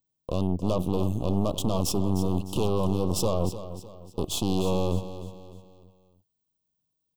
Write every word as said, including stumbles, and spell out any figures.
and lovely and much nicer than the Kira on the other side. But she uh,